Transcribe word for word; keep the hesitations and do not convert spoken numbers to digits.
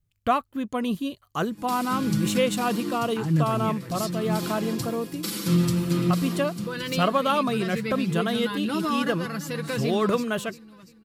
Stock विपणिः अल्पानां विशेषाधिकारयुक्तानां परतया कार्यं करोति, अपि च सर्वदा मयि नष्टं जनयति इतीदं सोढुं न शक्नोमि।